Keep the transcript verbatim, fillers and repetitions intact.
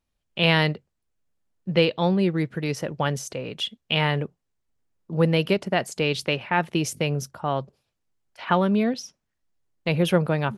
and they only reproduce at one stage. And when they get to that stage, they have these things called telomeres. Now, here's where I'm going off